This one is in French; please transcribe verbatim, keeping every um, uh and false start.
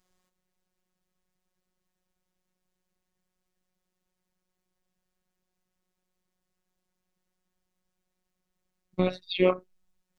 Ouais, c'est sûr.